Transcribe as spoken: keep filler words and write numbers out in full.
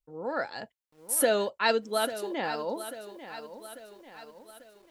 Aurora. So I would love to know.